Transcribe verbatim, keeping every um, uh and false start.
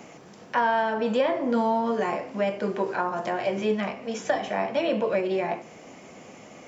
uh we didn't know like where to book our hotel as in like we search right then we book already right